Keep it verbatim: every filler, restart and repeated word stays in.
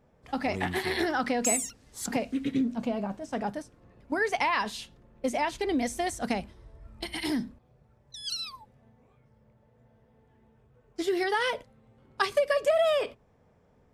Okay. okay, okay. Okay. okay, I got this. I got this. Where's Ash? Is Ash gonna miss this? Okay. Did you hear that? I think I did it!